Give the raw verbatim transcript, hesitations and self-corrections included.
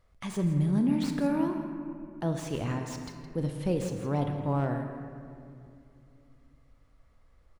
As a milliner's girl? Elsie asked, with a face of red horror.